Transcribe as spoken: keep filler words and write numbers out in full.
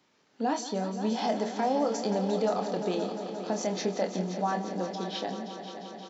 last year we had the fireworks in the middle of the bay concentrated in one location